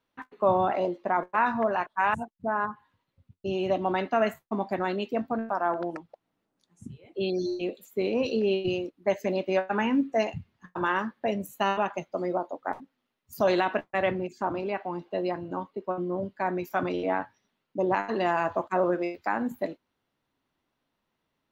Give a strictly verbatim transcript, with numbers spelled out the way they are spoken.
el trabajo, la casa, y de momento a veces como que no hay ni tiempo para uno. Así es. Y sí, y definitivamente jamás pensaba que esto me iba a tocar. Soy la primera en mi familia con este diagnóstico, nunca en mi familia, ¿verdad?, le ha tocado vivir cáncer.